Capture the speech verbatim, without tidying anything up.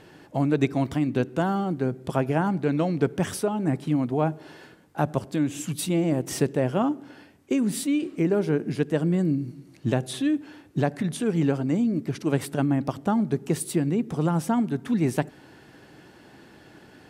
On a des contraintes de temps, de programme, de nombre de personnes à qui on doit apporter un soutien, et cetera. Et aussi, et là, je, je termine là-dessus, la culture e-learning, que je trouve extrêmement importante, de questionner pour l'ensemble de tous les acteurs.